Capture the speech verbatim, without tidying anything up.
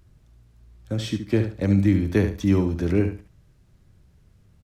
그냥 쉽게 엠디 의대, 디오 의대를